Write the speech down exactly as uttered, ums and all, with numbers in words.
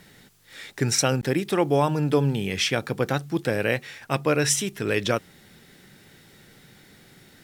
Când s-a întărit Roboam în domnie și a căpătat putere, a părăsit legea